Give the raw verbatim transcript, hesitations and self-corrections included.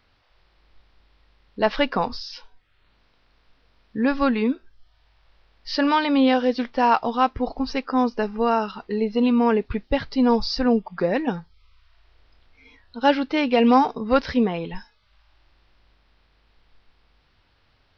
La fréquence, le volume. Seulement le meilleur résultat aura pour conséquence d'avoir les éléments les plus pertinents selon Google. Rajoutez également votre email.